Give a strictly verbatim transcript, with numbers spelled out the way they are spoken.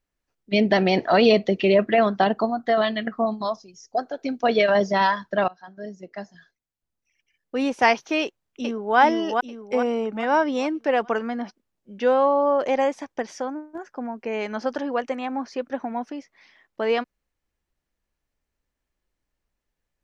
Bien, también. Oye, te quería preguntar cómo te va en el home office. ¿Cuánto tiempo llevas ya trabajando desde casa? Oye, ¿sabes qué? Igual eh, me va bien, pero por lo menos yo era de esas personas como que nosotros igual teníamos siempre home office, podíamos